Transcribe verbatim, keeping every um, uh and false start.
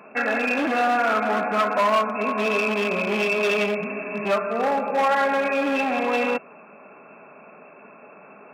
عليها متقابلين يطوف عليهم